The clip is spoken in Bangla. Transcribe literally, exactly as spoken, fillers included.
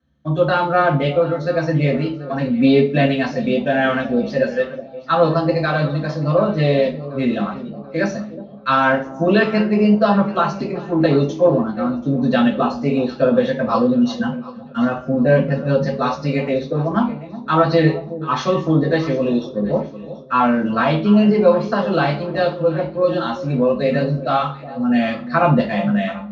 অন্তত আমরা ডেকোরেটরস এর কাছে দিয়ে দিই। অনেক বিয়ে প্ল্যানিং আছে, বিয়ে প্ল্যানার অনেক ওয়েবসাইট আছে। আমরা ওখান থেকে কারো একজনের কাছে ধরো যে দিয়ে দিলাম আর ঠিক আছে। আর ফুলের ক্ষেত্রে কিন্তু আমরা প্লাস্টিকের ফুলটা ইউজ করব না, কারণ তুমি তো জানো প্লাস্টিক ইউজ করা বেশ একটা ভালো জিনিস না। আমরা ফুলের ক্ষেত্রে হচ্ছে প্লাস্টিকের ইউজ করব না, আমরা যে আসল ফুল যেটা সেগুলো ইউজ করব। আর লাইটিং এর যে ব্যবস্থা, আসলে লাইটিংটা খুব একটা প্রয়োজন আছে কি বলতো? এটা কিন্তু মানে খারাপ দেখায়, মানে